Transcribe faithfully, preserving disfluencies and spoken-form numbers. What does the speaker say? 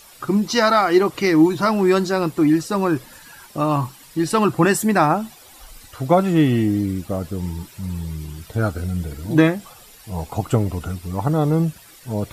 금지하라 이렇게 우상호 위원장은 또 일성을 어, 일성을 보냈습니다. 두 가지가 좀 음, 돼야 되는데요. 네. 어, 걱정도 되고요. 하나는 어,